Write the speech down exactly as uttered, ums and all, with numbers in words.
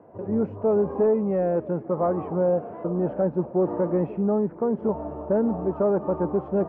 Już tradycyjnie częstowaliśmy mieszkańców Płocka gęsiną i w końcu ten wieczorek patriotyczny